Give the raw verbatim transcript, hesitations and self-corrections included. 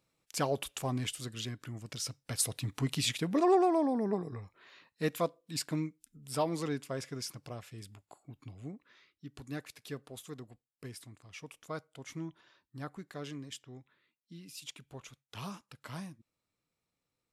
цялото това нещо загрежение, примерно вътре са петстотин плики и всичките е това искам, само заради това иска да си направя Фейсбук отново и под някакви такива постове да го пействам това, защото това е точно някой каже нещо и всички почват, да, така е.